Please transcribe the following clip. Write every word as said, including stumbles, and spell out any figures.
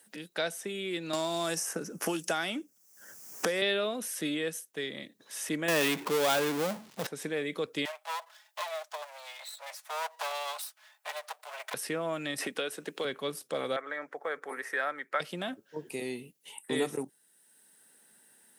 casi no es full time, pero sí, este, sí me dedico algo, o sea, sí le dedico tiempo, edito mis, mis fotos, edito publicaciones y todo ese tipo de cosas para darle un poco de publicidad a mi página. Ok, una pregunta.